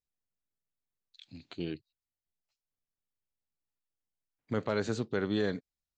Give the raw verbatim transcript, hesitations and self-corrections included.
Ok. Me parece súper bien.